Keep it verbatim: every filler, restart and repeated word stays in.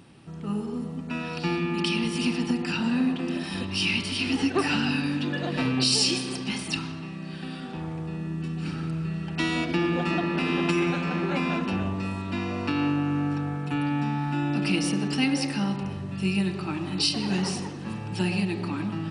Oh, I can't wait to give her the card. I can't wait to give her the card. She's the best one. Okay, so the play was called The Unicorn, and she was the unicorn.